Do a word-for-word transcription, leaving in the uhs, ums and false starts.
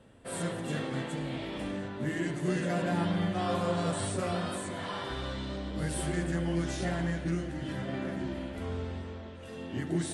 В темноте перед выходом нового солнца мы светим лучами других, и пусть